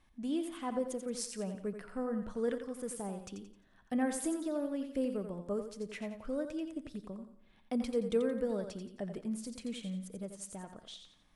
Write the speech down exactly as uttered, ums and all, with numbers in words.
These habits of restraint recur in political society and are singularly favorable both to the tranquility of the people and to the durability of the institutions it has established.